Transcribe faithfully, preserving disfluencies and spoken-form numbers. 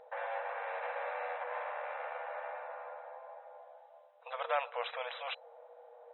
Dobar dan, poštovani slušatelji.